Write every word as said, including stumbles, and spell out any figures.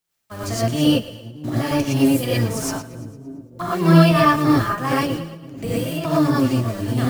भन्छ कि मलाई तिमी दिएको छ अनि मैले आफ्नो हातलाई धेरै तनाउ दिनु होइन